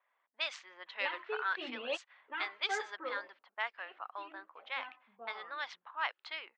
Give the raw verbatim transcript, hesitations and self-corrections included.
This is a turban for Aunt Phyllis, and this is a pound of tobacco for old Uncle Jack, and a nice pipe too.